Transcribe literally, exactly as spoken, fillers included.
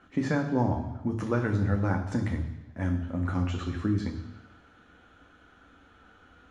She sat long, with the letters in her lap, thinking, and unconsciously freezing.